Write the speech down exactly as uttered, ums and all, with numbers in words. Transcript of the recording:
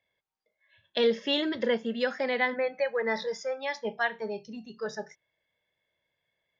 El film recibió generalmente buenas reseñas de parte de críticos occidentales.